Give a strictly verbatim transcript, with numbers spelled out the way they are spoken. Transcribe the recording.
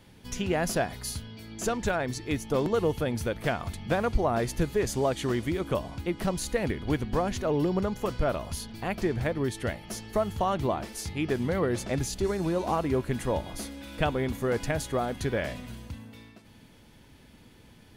T S X. Sometimes it's the little things that count. That applies to this luxury vehicle. It comes standard with brushed aluminum foot pedals, active head restraints, front fog lights, heated mirrors, and steering wheel audio controls. Come in for a test drive today.